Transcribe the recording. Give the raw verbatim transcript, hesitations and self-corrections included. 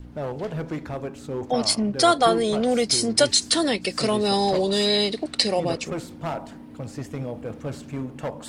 어, 진짜? 나는 이 노래 진짜 추천할게. 그러면 오늘 꼭 들어봐줘.